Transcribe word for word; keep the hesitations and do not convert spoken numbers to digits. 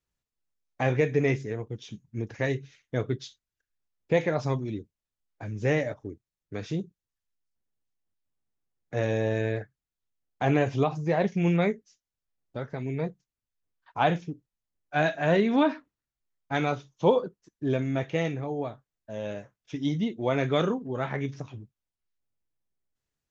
انا بجد ناسي، انا ما كنتش متخيل يعني، ما كنتش فاكر اصلا هو بيقول ايه. قام زي اخوي. ماشي. آه انا في اللحظه دي عارف مون نايت. اتفرجت على مون نايت. عارف. آه ايوه. انا فقت لما كان هو آه في ايدي وانا جره ورايح اجيب صاحبي.